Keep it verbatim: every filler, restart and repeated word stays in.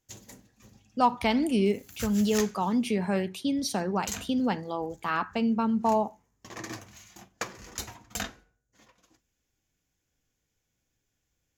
落緊雨仲要趕住去天水圍天榮路打乒乓波